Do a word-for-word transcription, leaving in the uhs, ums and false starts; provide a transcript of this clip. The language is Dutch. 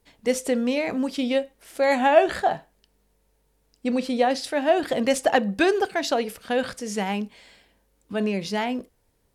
des te meer moet je je verheugen. Je moet je juist verheugen. En des te uitbundiger zal je verheugd zijn wanneer zijn